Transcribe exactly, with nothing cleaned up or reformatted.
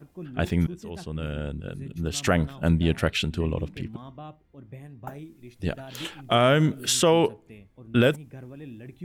I think that's also the, the, the strength and the attraction to a lot of people. Yeah. Um, so let's